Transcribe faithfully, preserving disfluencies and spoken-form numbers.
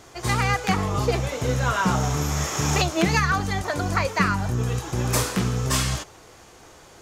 等一下还要掉下去。接上来好了。你你那个凹陷程度太大了。